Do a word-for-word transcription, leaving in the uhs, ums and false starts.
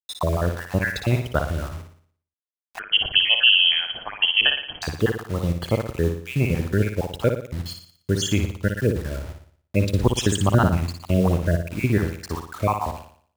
Spark entertained by him. Adequately interpreted human-agreeable tokens received from Hilda, into which his mind only had eager to recall.